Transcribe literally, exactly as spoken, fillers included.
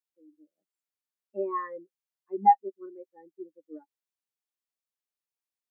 Saint Louis. And I met with one of my friends who was a director.